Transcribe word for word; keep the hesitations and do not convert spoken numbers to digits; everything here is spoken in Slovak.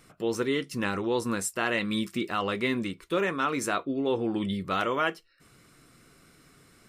pozrieť na rôzne staré mýty a legendy, ktoré mali za úlohu ľudí varovať